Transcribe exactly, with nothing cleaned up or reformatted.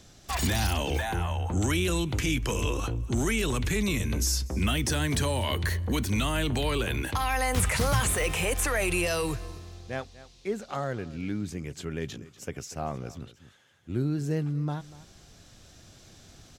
Now, now, real people, real opinions. Nighttime Talk with Niall Boylan. Ireland's classic hits radio. Now, is Ireland losing its religion? It's like a song, isn't it? Losing my...